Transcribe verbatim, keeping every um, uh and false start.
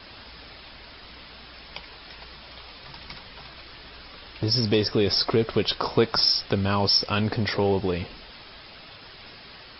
This is basically a script which clicks the mouse uncontrollably.